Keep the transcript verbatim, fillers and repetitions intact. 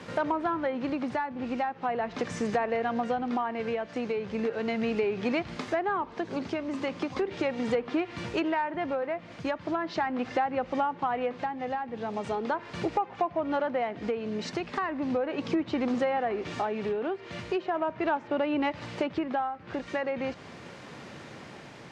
Ramazan'la ilgili güzel bilgiler paylaştık sizlerle. Ramazan'ın maneviyatı ile ilgili, önemiyle ilgili ve ne yaptık? Ülkemizdeki, Türkiye'mizdeki illerde böyle yapılan şenlikler, yapılan faaliyetler nelerdir Ramazan'da? Ufak ufak onlara de değinmiştik. Her gün böyle iki üç ilimize yer ay ayırıyoruz. İnşallah biraz sonra yine Tekirdağ, Kırklareli,